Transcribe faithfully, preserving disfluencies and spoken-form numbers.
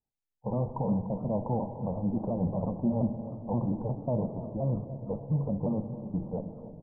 Orozco mesajerako barandikaren parrokian aurrik ezaro sozial, bezin zentolos zitzen.